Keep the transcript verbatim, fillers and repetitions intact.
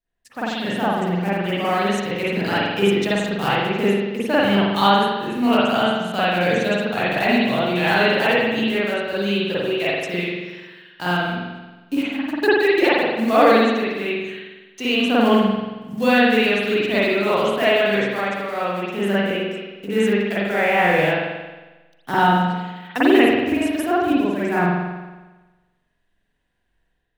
Question itself is incredibly moralistic, isn't it? Like, is it justified? Because it's certainly not us, it's not up to us to decide whether it's justified for anyone, you know. I, I don't either of us believe that we get to, um, yeah, moralistically deem someone worthy of sleep trading or say whether it's right or wrong, because I think it is a, a grey area. Um, I mean, you know, because for some people, for example,